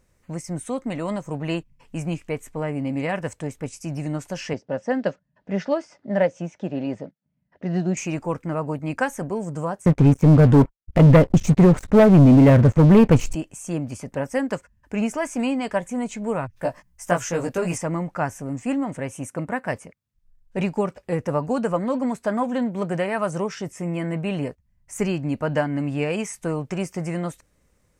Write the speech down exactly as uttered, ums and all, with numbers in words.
восемьсот миллионов рублей, из них пять с половиной миллиардов, то есть почти девяносто шесть процентов, пришлось на российские релизы. Предыдущий рекорд новогодней кассы был в двадцать третьем году. Тогда из четырёх с половиной миллиардов рублей почти семьдесят процентов принесла семейная картина «Чебурашка», ставшая в итоге самым кассовым фильмом в российском прокате. Рекорд этого года во многом установлен благодаря возросшей цене на билет. Средний, по данным ЕАИС, стоил триста девяносто